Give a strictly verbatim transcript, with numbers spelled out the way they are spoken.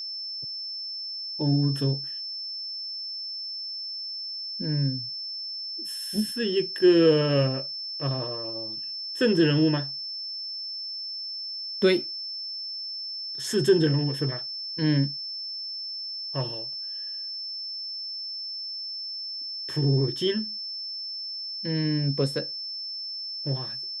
欧洲，嗯，是一个呃政治人物吗？对，是政治人物是吧？嗯，哦，普京，嗯，不是，哇，